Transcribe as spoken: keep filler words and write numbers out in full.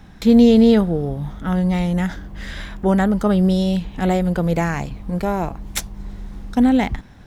ที่นี่นี่โอ้โหเอายังไงนะโบนัสมันก็ไม่มีอะไรมันก็ไม่ได้มันก็ก็นั่นแหละ